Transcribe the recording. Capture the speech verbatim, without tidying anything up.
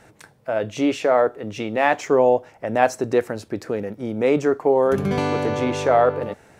uh, G sharp and G natural, and that's the difference between an E major chord with a G sharp and a